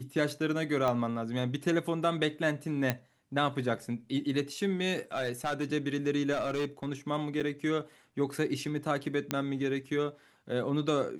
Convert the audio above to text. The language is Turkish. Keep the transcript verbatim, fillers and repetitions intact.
ihtiyaçlarına göre alman lazım. Yani bir telefondan beklentin ne? Ne yapacaksın? İ- İletişim mi? Ay, sadece birileriyle arayıp konuşmam mı gerekiyor? Yoksa işimi takip etmem mi gerekiyor? Ee, onu da